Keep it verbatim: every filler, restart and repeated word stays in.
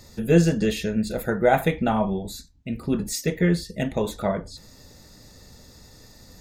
Viz editions of her graphic novels included stickers and postcards.